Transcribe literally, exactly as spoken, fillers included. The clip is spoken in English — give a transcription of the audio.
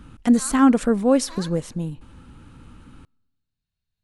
and the sound of her voice was with me.